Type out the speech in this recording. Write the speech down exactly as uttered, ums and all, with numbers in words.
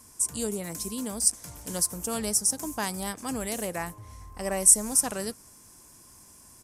y Oriana Chirinos. En los controles nos acompaña Manuel Herrera. Agradecemos a Radio